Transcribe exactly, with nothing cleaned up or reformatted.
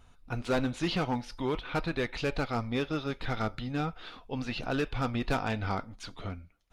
An seinem Sicherungsgurt hatte der Kletterer mehrere Karabiner, um sich alle paar Meter einhaken zu können.